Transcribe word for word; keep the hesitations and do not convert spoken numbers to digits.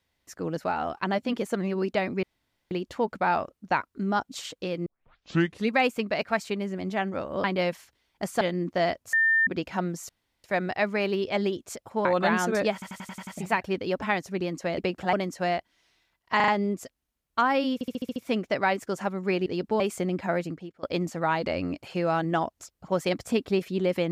school as well. And I think it's something that we don't really, really talk about that much in particularly racing, but equestrianism in general. Kind of assumption that somebody comes from a really elite background. Yes, exactly. That your parents are really into it, a big play into it. And I think that riding schools have a really, that you're based in encouraging people into riding who are not horsey, and particularly if you live in